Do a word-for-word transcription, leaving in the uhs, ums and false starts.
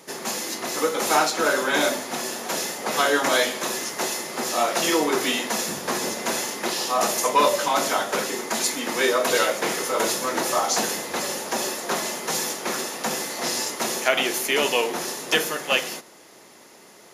But the faster I ran, the higher my uh, heel would be uh, above contact. Like it would just be way up there, I think, if I was running faster. How do you feel though? Different, like